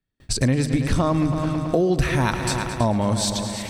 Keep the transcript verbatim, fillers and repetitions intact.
And it has become old hat, almost.